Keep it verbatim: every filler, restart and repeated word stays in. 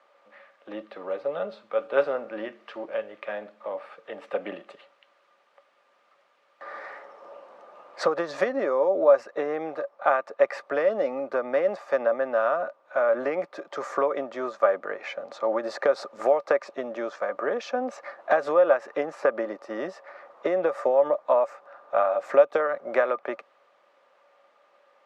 lead to resonance, but doesn't lead to any kind of instability. So this video was aimed at explaining the main phenomena uh, linked to flow-induced vibrations. So we discussed vortex-induced vibrations as well as instabilities in the form of uh, flutter, galloping,